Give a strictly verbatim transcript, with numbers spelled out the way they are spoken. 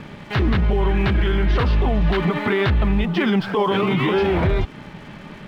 Мы пору мы делим все что угодно, при этом не делим сторону.